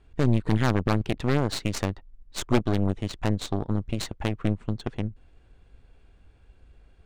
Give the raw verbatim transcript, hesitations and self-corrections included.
Then you can have a blanket verse, he said, scribbling with his pencil on a piece of paper in front of him.